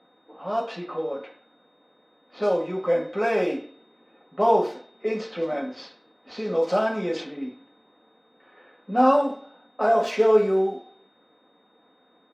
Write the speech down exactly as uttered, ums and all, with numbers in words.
harpsichord. So you can play both instruments simultaneously. Now I'll show you